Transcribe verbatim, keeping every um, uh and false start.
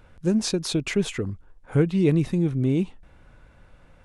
Then said Sir Tristram, Heard ye anything of me?